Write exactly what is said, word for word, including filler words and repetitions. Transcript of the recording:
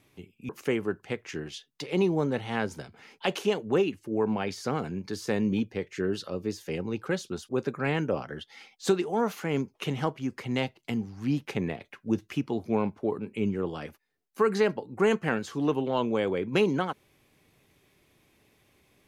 your favorite pictures to anyone that has them. I can't wait for my son to send me pictures of his family Christmas with the granddaughters. So the Aura Frame can help you connect and reconnect with people who are important in your life. For example, grandparents who live a long way away may not